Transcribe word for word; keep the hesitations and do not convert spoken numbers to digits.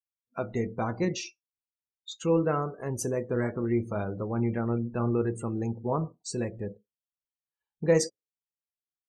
update package. Scroll down and select the recovery file, the one you download, downloaded from link one, select it. Guys,